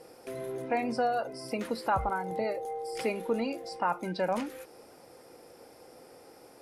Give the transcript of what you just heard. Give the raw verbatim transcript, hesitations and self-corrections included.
Friends, శంకుస్థాపన అంటే శంకుని స్థాపించడం.